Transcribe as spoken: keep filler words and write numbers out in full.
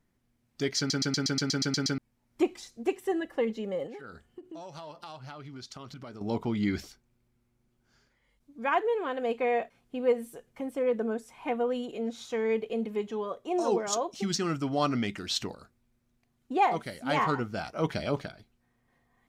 Dixon. Dix, Dixon the clergyman. Sure. Oh, how, how, how he was taunted by the local youth. Rodman Wanamaker, he was considered the most heavily insured individual in the oh, world. So he was the owner of the Wanamaker store. Yes. Okay, yeah. I've heard of that. Okay, okay.